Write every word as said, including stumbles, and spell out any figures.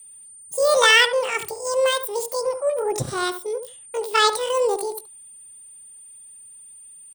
Hier laden auch die ehemals wichtigen U-Boot-Häfen und weitere Mittel